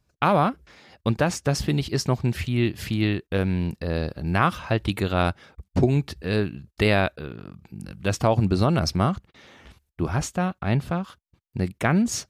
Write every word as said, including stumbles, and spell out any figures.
Aber, und das, das finde ich, ist noch ein viel, viel ähm, äh, nachhaltigerer Punkt, äh, der äh, das Tauchen besonders macht. Du hast da einfach eine ganz